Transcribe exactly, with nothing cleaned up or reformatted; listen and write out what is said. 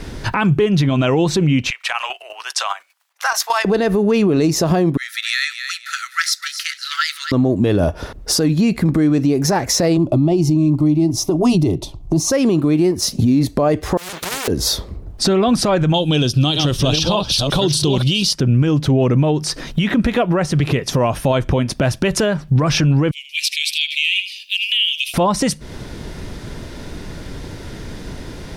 and binging on their awesome YouTube channel all the time. That's why whenever we release a homebrew video, we put a recipe kit live on the Malt Miller, so you can brew with the exact same amazing ingredients that we did. The same ingredients used by pros. So alongside the Malt Miller's Nitro Flush hops, cold stored yeast and milled to order malts, you can pick up recipe kits for our five points best bitter, Russian River West Coast I P A, and now the fastest